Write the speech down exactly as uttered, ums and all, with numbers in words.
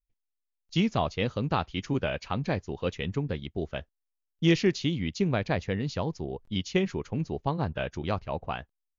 即早前恒大提出的偿债组合拳中的一部分，也是其与境外债权人小组已签署重组方案的主要条款。